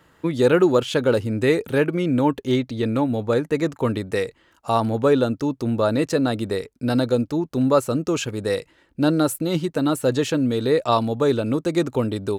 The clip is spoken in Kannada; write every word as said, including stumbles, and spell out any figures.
ಎರಡು ವರ್ಷಗಳ ಹಿಂದೆ ರೆಡ್ಮಿ ನೋಟ್ ಏಟ್ ಎನ್ನೋ ಮೊಬೈಲ್ ತೆಗೆದ್ಕೊಂಡಿದ್ದೆ, ಆ ಮೊಬೈಲಂತೂ ತುಂಬಾನೇ ಚೆನ್ನಾಗಿದೆ, ನನಗಂತೂ ತುಂಬ ಸಂತೋಷವಿದೆ, ನನ್ನ ಸ್ನೇಹಿತನ ಸಜೆಷನ್ ಮೇಲೆ ಆ ಮೊಬೈಲನ್ನು ತೆಗೆದ್ಕೊಂಡಿದ್ದು.